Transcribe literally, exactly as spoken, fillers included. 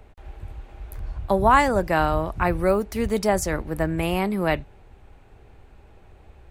A while ago, I rode through the desert with a man who had